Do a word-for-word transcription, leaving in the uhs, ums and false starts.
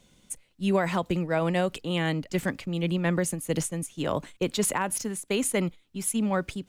You are helping Roanoke and different community members and citizens heal. It just adds to the space, and you see more people